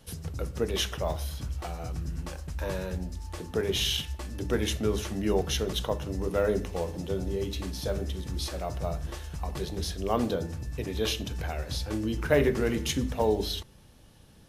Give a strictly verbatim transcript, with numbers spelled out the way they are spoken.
a British cloth, um, and the British the British mills from Yorkshire and Scotland were very important. And in the eighteen seventies we set up a, our business in London in addition to Paris, and we created really two poles